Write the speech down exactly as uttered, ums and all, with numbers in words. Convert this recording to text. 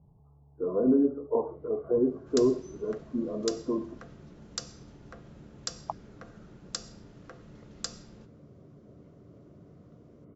The release of a face shows that he understood.